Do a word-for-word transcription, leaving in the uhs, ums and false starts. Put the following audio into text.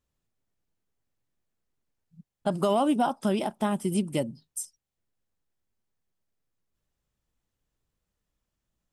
طب جوابي بقى الطريقة بتاعتي دي بجد.